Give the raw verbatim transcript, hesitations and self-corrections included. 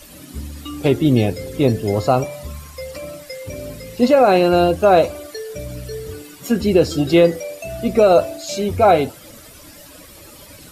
可以避免电灼伤。接下来呢，在刺激的时间，一个膝盖